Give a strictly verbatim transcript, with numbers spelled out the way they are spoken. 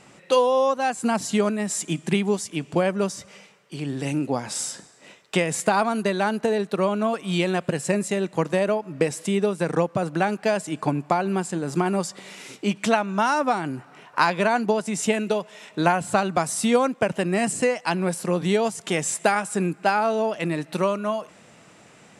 todas naciones y tribus y pueblos y lenguas, que estaban delante del trono y en la presencia del Cordero, vestidos de ropas blancas y con palmas en las manos, y clamaban a gran voz diciendo: la salvación pertenece a nuestro Dios que está sentado en el trono